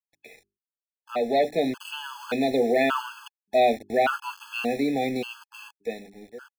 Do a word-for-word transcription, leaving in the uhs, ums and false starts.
Uh, welcome to another round of Rap Humanity. My name is Ben Hoover.